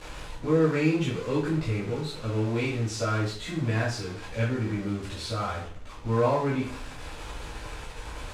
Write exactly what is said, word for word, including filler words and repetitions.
were a range of oaken tables of a weight and size too massive ever to be moved aside, were already